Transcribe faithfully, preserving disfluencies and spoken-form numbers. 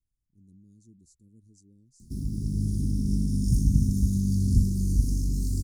when the miser discovered his loss.